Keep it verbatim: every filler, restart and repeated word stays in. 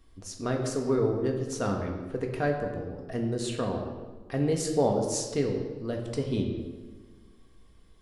It makes a world of its own for the capable and the strong, and this was still left to him.